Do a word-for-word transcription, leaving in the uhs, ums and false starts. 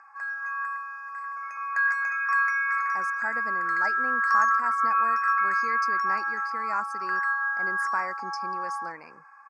As part of an enlightening podcast network, we're here to ignite your curiosity and inspire continuous learning.